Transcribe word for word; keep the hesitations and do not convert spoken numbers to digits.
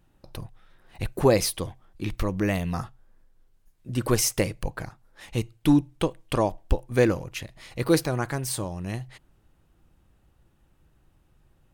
È questo il problema di quest'epoca. È tutto troppo veloce. E questa è una canzone